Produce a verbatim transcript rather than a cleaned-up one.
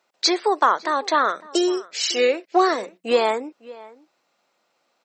支付宝到账一十万元。